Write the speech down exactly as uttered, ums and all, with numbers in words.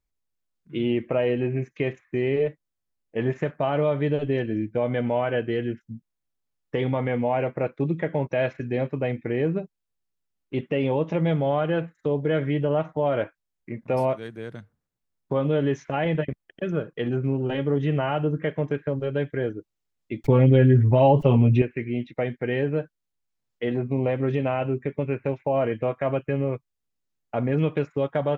E para eles esquecer, eles separam a vida deles. Então a memória deles tem uma memória para tudo que acontece dentro da empresa e tem outra memória sobre a vida lá fora. Então, Nossa, que doideira. Quando eles saem da empresa, eles não lembram de nada do que aconteceu dentro da empresa. E quando eles voltam no dia seguinte para a empresa, eles não lembram de nada do que aconteceu fora. Então acaba tendo a mesma pessoa acaba